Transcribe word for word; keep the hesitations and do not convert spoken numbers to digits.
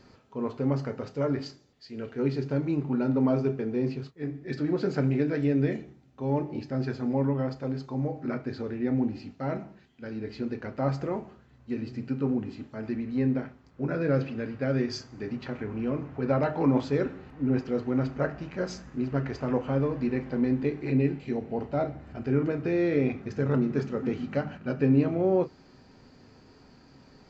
con los temas catastrales, sino que hoy se están vinculando más dependencias. Estuvimos en San Miguel de Allende con instancias homólogas tales como la Tesorería Municipal, la Dirección de Catastro y el Instituto Municipal de Vivienda. Una de las finalidades de dicha reunión fue dar a conocer nuestras buenas prácticas, misma que está alojado directamente en el Geoportal. Anteriormente, esta herramienta estratégica la teníamos